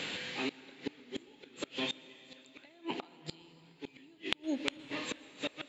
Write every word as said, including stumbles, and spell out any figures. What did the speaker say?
эм один ютуб.